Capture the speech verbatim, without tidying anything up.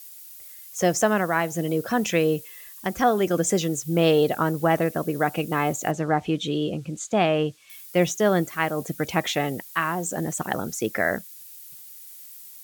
So if someone arrives in a new country, until a legal decision is made on whether they'll be recognized as a refugee and can stay, they're still entitled to protection as an asylum seeker.